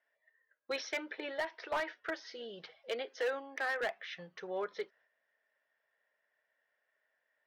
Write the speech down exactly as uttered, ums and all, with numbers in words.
We simply let life proceed in its own direction towards its